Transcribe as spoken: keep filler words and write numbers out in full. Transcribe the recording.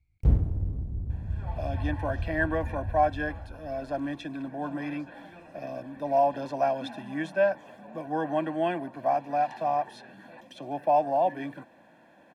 Uh, again, for our camera, for our project, uh, as I mentioned in the board meeting, um, the law does allow us to use that, but we're one-to-one. We provide the laptops, so we'll follow the law being